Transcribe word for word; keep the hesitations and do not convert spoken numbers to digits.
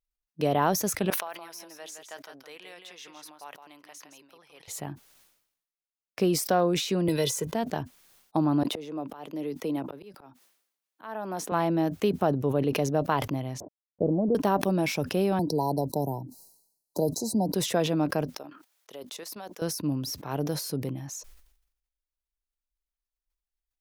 Geriausias Kalifornijos universiteto dailiojo čiuožimo sportininkas Maple Hillse. Kai įstojau į šį universitetą, o mano čiuožimo partneriui tai nepavyko, Aaronas laimė taip pat buvo likęs be partnerės. Ir mudu tapome šokėjų ant ledo pora. Trečius metus čiuožėme kartu. Trečius metus mums spardo subinės.